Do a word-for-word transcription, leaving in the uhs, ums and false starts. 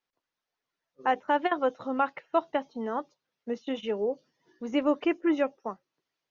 À travers votre remarque fort pertinente, monsieur Giraud, vous évoquez plusieurs points.